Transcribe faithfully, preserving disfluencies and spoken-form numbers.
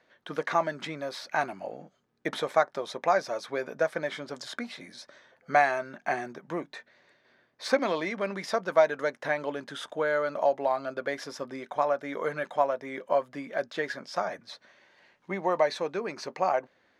to the common genus animal, ipso facto supplies us with definitions of the species, man and brute. Similarly, when we subdivided rectangle into square and oblong on the basis of the equality or inequality of the adjacent sides, we were by so doing supplied